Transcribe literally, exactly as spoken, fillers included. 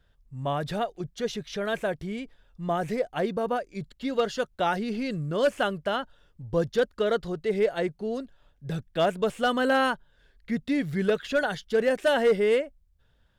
माझ्या उच्च शिक्षणासाठी माझे आई बाबा इतकी वर्ष काहीही न सांगता बचत करत होते हे ऐकून धक्काच बसला मला. किती विलक्षण आश्चर्याचं आहे हे!